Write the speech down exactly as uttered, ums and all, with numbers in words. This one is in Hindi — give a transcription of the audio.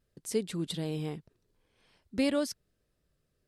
से जूझ रहे हैं। बेरोज